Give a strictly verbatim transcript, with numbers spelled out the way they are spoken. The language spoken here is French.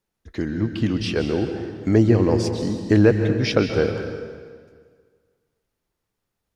Que Lucky Luciano, Meyer Lansky et Lepke Buchalter.